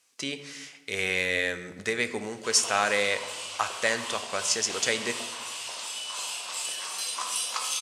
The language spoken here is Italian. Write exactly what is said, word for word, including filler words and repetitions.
e deve comunque stare attento a qualsiasi, cioè